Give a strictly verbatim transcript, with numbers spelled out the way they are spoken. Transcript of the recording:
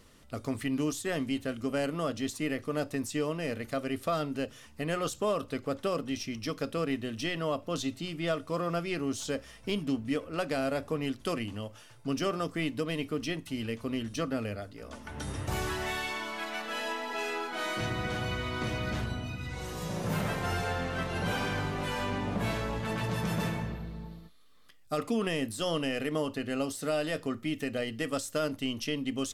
La Confindustria invita il governo a gestire con attenzione il Recovery Fund e nello sport quattordici giocatori del Genoa positivi al coronavirus, in dubbio la gara con il Torino. Buongiorno, qui Domenico Gentile con il Giornale Radio. Alcune zone remote dell'Australia colpite dai devastanti incendi boschivi